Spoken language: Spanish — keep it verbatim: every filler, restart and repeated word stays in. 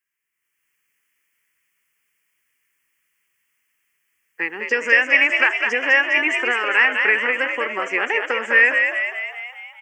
Bueno, yo soy administra, yo soy administradora de empresas de formación, entonces